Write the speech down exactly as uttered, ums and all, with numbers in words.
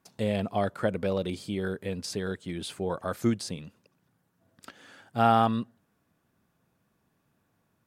and our credibility here in Syracuse for our food scene. Um,